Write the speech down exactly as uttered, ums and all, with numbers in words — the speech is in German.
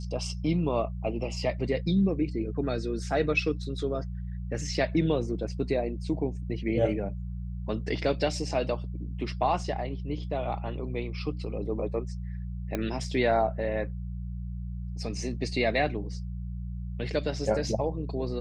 das immer, also das ja, wird ja immer wichtiger. Guck mal, so Cyberschutz und sowas, das ist ja immer so, das wird ja in Zukunft nicht weniger. Ja. Und ich glaube, das ist halt auch, du sparst ja eigentlich nicht daran an irgendwelchem Schutz oder so, weil sonst ähm, hast du ja, äh, sonst bist du ja wertlos. Und ich glaube, das ist ja, das ja. auch ein großes